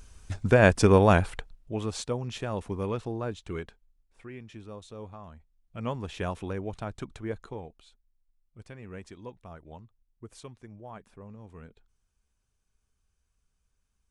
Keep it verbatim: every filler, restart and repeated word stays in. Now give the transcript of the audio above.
There to the left was a stone shelf with a little ledge to it, three inches or so high, and on the shelf lay what I took to be a corpse. At any rate it looked like one, with something white thrown over it.